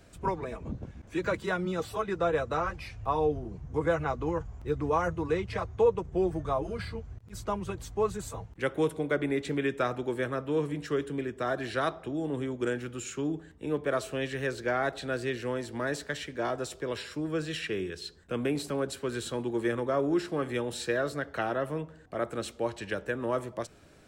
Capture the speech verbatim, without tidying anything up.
problema. Fica aqui a minha solidariedade ao governador Eduardo Leite e a todo o povo gaúcho. Estamos à disposição. De acordo com o gabinete militar do governador, vinte e oito militares já atuam no Rio Grande do Sul em operações de resgate nas regiões mais castigadas pelas chuvas e cheias. Também estão à disposição do governo gaúcho um avião Cessna Caravan para transporte de até nove passageiros.